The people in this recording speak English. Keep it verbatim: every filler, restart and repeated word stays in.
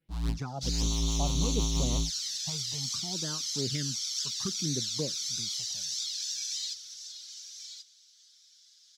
My job at the automotive plant has been called out for him for cooking the books, basically.